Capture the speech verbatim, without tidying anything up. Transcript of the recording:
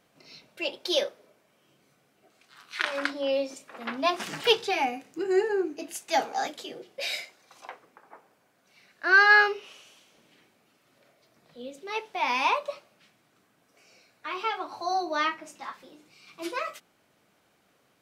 Pretty cute. And here's the next picture. Woohoo! It's still really cute. um, here's my bed. I have a whole whack of stuffies, and that's